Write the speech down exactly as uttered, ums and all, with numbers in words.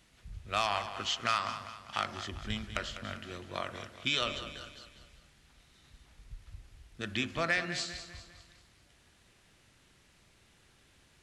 Lord Krishna, or the Supreme Personality of Godhead, He also does. The difference